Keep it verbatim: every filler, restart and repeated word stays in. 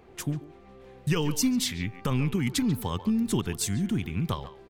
初，要坚持党对政法工作的绝对领导，